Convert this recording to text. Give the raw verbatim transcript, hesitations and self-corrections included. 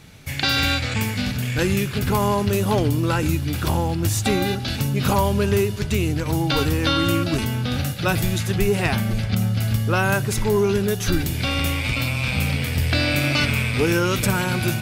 Now you can call me home, like you can call me still. You call me late for dinner or whatever you will. Life used to be happy, like a squirrel in a tree. Well, times are